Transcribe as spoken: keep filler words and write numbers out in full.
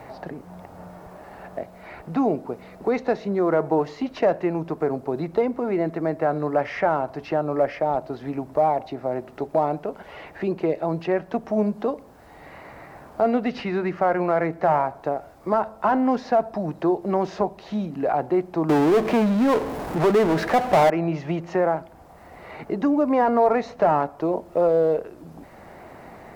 Eh. Dunque, questa signora Bossi ci ha tenuto per un po' di tempo, evidentemente hanno lasciato, ci hanno lasciato svilupparci, fare tutto quanto, finché a un certo punto hanno deciso di fare una retata, ma hanno saputo, non so chi ha detto loro, che io volevo scappare in Svizzera. E dunque mi hanno arrestato, eh,